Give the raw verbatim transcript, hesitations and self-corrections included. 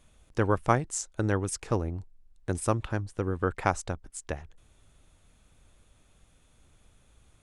There were fights and there was killing, and sometimes the river cast up its dead.